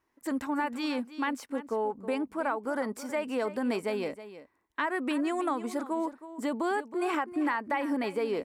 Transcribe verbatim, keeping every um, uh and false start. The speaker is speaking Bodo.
जोंथावना दि मानसिफोरखौ बेंकफोराव गोरोन्थि जायगायाव दोननाय जायो आरो बेनि उनाव बिसोरखौ जोबोद नेहाथ होनना दाय होनाय जायो।